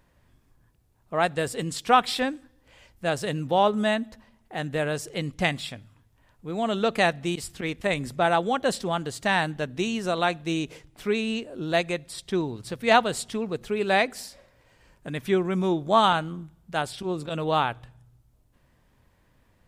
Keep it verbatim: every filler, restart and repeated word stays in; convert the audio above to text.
All right, there's instruction, there's involvement, and there is intention. We want to look at these three things, but I want us to understand that these are like the three-legged stool. So if you have a stool with three legs, and if you remove one, that stool is going to what?